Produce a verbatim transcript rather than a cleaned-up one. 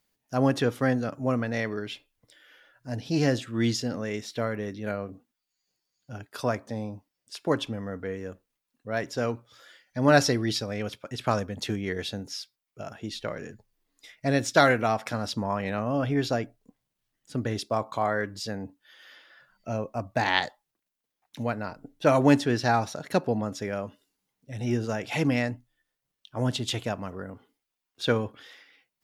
I went to a friend, one of my neighbors, and he has recently started, you know, uh, collecting sports memorabilia, right? So, and when I say recently, it was it's probably been two years since uh, he started, and it started off kind of small, you know. Oh, here's like some baseball cards and a, a bat, whatnot. So I went to his house a couple of months ago, and he was like, "Hey, man, I want you to check out my room." So